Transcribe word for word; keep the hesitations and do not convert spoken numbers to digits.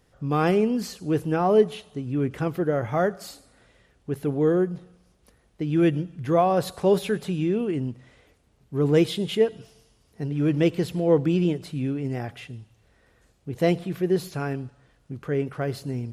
minds with knowledge, that you would comfort our hearts with the word, that you would draw us closer to you in relationship, and that you would make us more obedient to you in action. We thank you for this time. We pray in Christ's name.